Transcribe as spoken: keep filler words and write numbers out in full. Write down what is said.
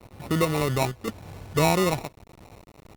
sudah mulai bangkit dari rasa